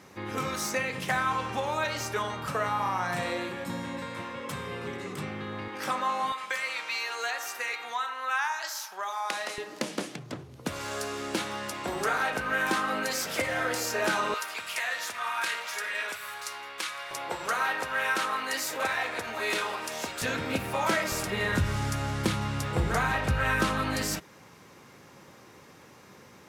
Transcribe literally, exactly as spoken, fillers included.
Who said cowboys don't cry? Come on baby, let's take one last ride. We're riding around this carousel, if you catch my drift. We're riding around this wagon wheel, she took me for a spin. We're riding around this